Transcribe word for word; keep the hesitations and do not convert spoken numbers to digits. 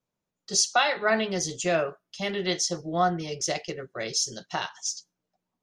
Despite running as a joke, candidates have won the executive race in the past.